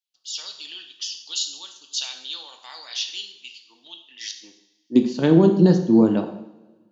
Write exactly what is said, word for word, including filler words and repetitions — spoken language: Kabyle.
Deg tɣiwant n At Dwala.